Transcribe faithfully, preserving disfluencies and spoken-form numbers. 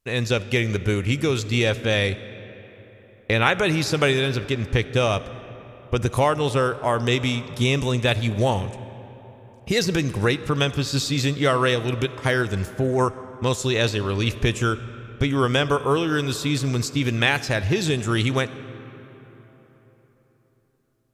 ends up getting the boot. He goes D F A, and I bet he's somebody that ends up getting picked up, but the Cardinals are, are maybe gambling that he won't. He hasn't been great for Memphis this season. E R A a little bit higher than four, mostly as a relief pitcher. But you remember earlier in the season when Steven Matz had his injury, he went